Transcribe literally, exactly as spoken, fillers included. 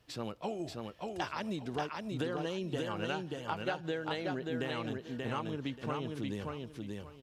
Someone, oh, someone, oh, I need to write I need their to write name down, their and, name I, down I've and got I, their name, got written, their down, name written down, and, and I'm going to be praying for them. Praying for them.